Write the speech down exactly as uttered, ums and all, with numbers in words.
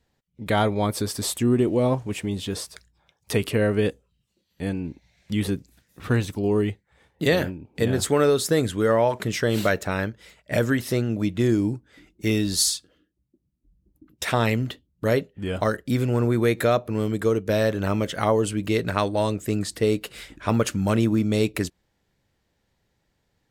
God wants us to steward it well, which means just take care of it and use it for his glory. Yeah, and, and yeah. It's one of those things. We are all constrained by time. Everything we do is timed, right? Yeah. Our, even when we wake up and when we go to bed and how much hours we get and how long things take, how much money we make is